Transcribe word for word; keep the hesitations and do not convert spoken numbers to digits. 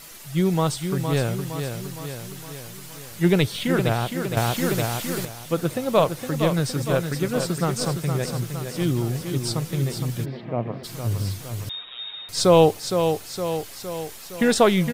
You must you forgive. Must, you must, yeah, you yeah, yeah. You're going to hear that, hear that, hear that. But the thing about the thing forgiveness about is that forgiveness is not something that you do, it's something that you discover. Mm-hmm. So, so, so, so, so, here's how you